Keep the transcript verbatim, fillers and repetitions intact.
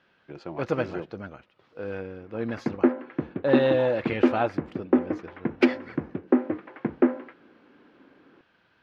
Eu, eu também gosto, também gosto. Uh, dá imenso trabalho. Uh, a quem as faz, e portanto devem ser...